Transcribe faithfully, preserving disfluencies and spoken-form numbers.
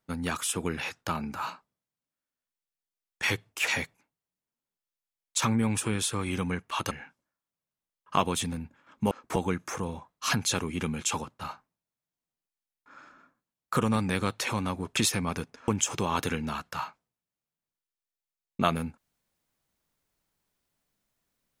넌 약속을 했다한다. 백핵. 장명소에서 이름을 받을. 아버지는 먹을 풀어 한자로 이름을 적었다. 그러나 내가 태어나고 기세마듯 본초도 아들을 낳았다. 나는